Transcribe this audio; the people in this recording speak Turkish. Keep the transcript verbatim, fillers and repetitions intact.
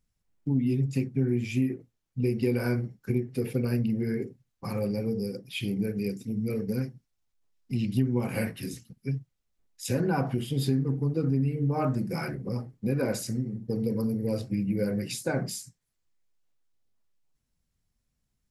Bu yeni teknolojiyle gelen kripto falan gibi paralara da şeylerle yatırımlara da ilgim var herkes gibi. Sen ne yapıyorsun? Senin o konuda deneyim vardı galiba. Ne dersin? Bu konuda bana biraz bilgi vermek ister misin?